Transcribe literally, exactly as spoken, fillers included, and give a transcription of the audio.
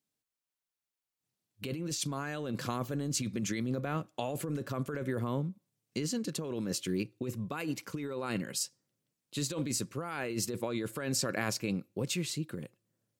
Getting the smile and confidence you've been dreaming about, all from the comfort of your home, isn't a total mystery with Byte clear aligners. Just don't be surprised if all your friends start asking, "What's your secret?"